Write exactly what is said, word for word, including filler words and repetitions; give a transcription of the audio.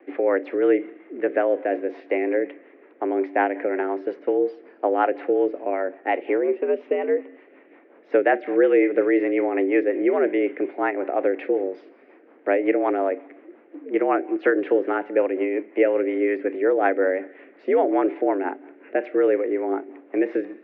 before. It's really developed as the standard amongst data code analysis tools. A lot of tools are adhering to this standard. So that's really the reason you want to use it. You want to be compliant with other tools, right? You don't want to like, you don't want certain tools not to be able to use, be able to be used with your library. So you want one format. That's really what you want. And this is